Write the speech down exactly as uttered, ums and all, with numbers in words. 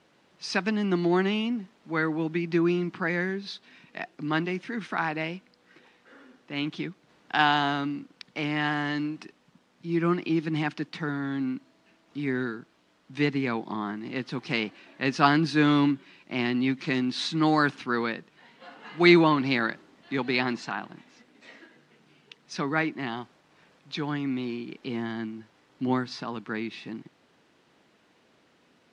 seven in the morning, where we'll be doing prayers Monday through Friday. Thank you. Um, and you don't even have to turn your video on. It's okay. It's on Zoom, and you can snore through it. We won't hear it. You'll be on silence. So right now, join me in more celebration.